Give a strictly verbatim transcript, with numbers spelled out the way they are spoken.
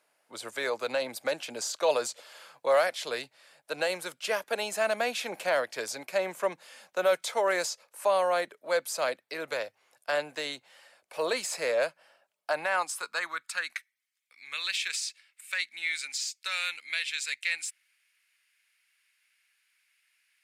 was revealed the names mentioned as scholars were actually the names of Japanese animation characters and came from the notorious far-right website Ilbe. And the police here announced that they would take malicious fake news and stern measures against